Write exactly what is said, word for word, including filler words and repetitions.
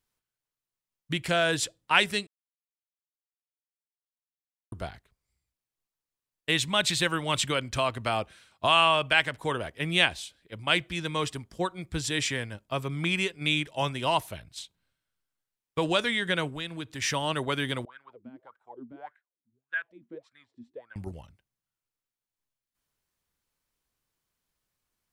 because I think back. As much as everyone wants to go ahead and talk about uh, backup quarterback, and yes, it might be the most important position of immediate need on the offense, but whether you're going to win with Deshaun or whether you're going to win with a backup quarterback, that defense needs to stay number one.